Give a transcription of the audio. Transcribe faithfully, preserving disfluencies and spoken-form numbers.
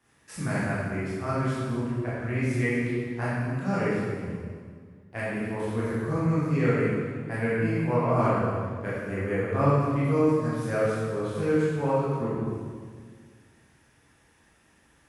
Man athletes understood, appreciated, and encouraged him, and it was with a common theory and an equal ardor that they were about to devote themselves to a search for the truth.